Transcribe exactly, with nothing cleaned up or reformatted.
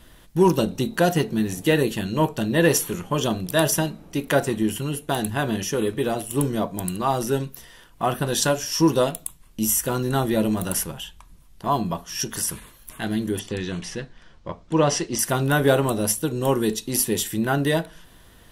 Burada dikkat etmeniz gereken nokta neresidir hocam dersen dikkat ediyorsunuz. Ben hemen şöyle biraz zoom yapmam lazım. Arkadaşlar şurada İskandinav Yarımadası var. Tamam mı? Bak şu kısım. Hemen göstereceğim size. Bak burası İskandinav Yarımadası'dır. Norveç, İsveç, Finlandiya.